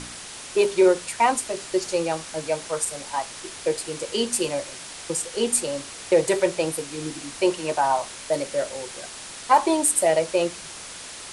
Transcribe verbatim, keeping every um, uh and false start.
if you're transitioning young, a young person at thirteen to eighteen or close to eighteen, there are different things that you need to be thinking about than if they're older. That being said, I think